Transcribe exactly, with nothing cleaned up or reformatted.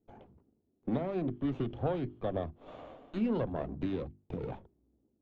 Näin pysyt hoikkana ilman dieettejä.